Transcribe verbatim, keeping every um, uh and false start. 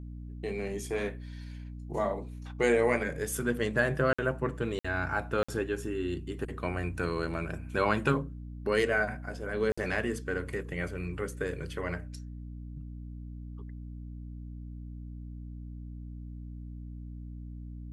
Y uno dice, wow. Pero bueno, esto definitivamente vale la oportunidad a todos ellos y, y te comento, Emanuel. De momento voy a ir a hacer algo de cenar y espero que tengas un resto de noche buena.